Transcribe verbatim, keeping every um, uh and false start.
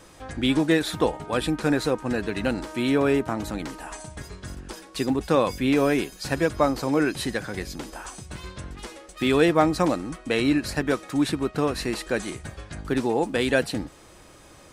미국의 수도 워싱턴에서 보내드리는 브이오에이 방송입니다. 지금부터 브이오에이 새벽 방송을 시작하겠습니다. 브이오에이 방송은 매일 새벽 두 시부터 세 시까지 그리고 매일 아침